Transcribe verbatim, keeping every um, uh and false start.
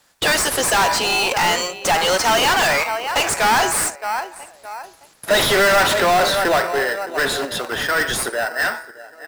Joseph Versace and Daniel Italiano. Thanks, guys. Thank you very much, guys. I feel like we're residents of the show just about now.